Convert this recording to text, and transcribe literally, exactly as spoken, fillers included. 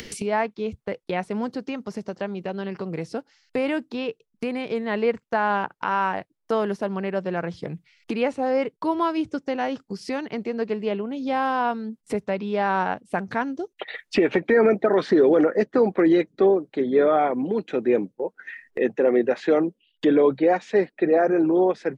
que, está, que hace mucho tiempo se está tramitando en el Congreso, pero que tiene en alerta a todos los salmoneros de la región. Quería saber cómo ha visto usted la discusión. Entiendo que el día lunes ya um, se estaría zanjando. Sí, efectivamente, Rocío. Bueno, este es un proyecto que lleva mucho tiempo en tramitación, que lo que hace es crear el nuevo